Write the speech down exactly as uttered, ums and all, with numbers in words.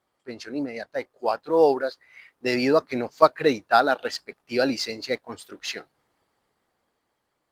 pensión inmediata de cuatro obras debido a que no fue acreditada la respectiva licencia de construcción.